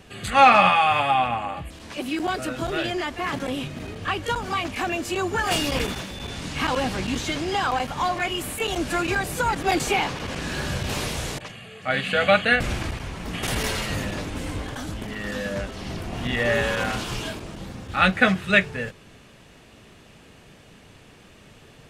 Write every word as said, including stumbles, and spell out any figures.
Ah! If you want to pull nice. me in that badly, I don't mind coming to you willingly. However, you should know I've already seen through your swordsmanship. Are you sure about that? Yeah. Yeah. Yeah. I'm conflicted.